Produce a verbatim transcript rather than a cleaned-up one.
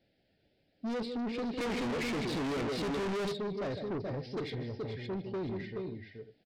耶稣升天时的事情，其中耶稣在素才四十日后升天一事。